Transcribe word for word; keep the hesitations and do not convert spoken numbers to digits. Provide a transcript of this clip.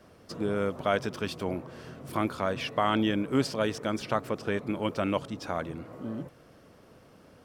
gebreitet Richtung Frankreich, Spanien, Österreich ist ganz stark vertreten und dann noch Italien. Mhm.